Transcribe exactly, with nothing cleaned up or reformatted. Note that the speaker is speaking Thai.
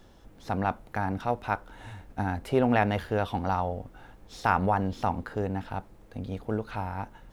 สำหรับการเข้าพักที่โรงแรมในเครือของเราสามวันสองคืนนะครับอย่างนี้คุณลูกค้า